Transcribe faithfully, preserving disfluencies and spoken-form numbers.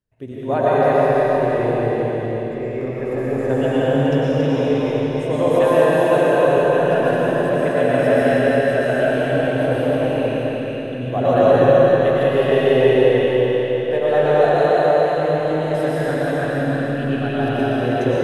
espirituales,